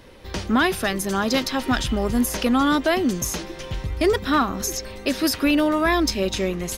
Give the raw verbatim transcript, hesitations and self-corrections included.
My friends and I don't have much more than skin on our bones. In the past, it was green all around here during this